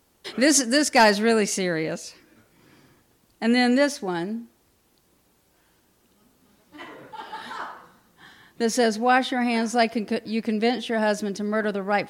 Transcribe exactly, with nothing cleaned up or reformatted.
This this guy's really serious. And then this one that says, wash your hands like you convince your husband to murder the right